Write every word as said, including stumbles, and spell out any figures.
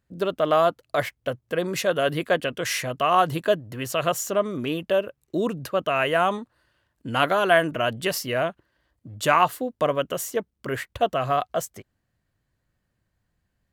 समुद्रतलात् अष्टत्रिंशदधिकचतुश्शताधिकद्विसहस्रं metre ऊर्ध्वतायां नागाल्याण्ड्राज्यस्य जाफुपर्वतस्य पृष्ठतः अस्ति।